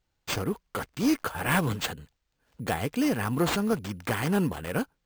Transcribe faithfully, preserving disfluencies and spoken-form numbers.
स्वरु कति खराब हुन्छन्। गायकले राम्रोसँग गीत गाएनन् भनेर